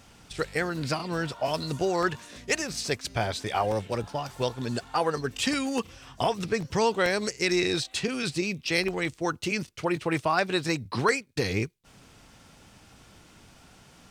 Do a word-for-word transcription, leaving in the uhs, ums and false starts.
For Aaron Zomers on the board. It is six past the hour of one o'clock. Welcome into hour number two of the big program. It is Tuesday, January fourteenth, twenty twenty-five. It is a great day